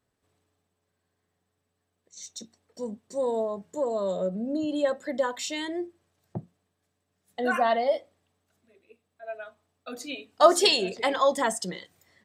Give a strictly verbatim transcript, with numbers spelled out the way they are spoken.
Media production. And is that it? Maybe. I don't know. O T. O T, an Old Testament.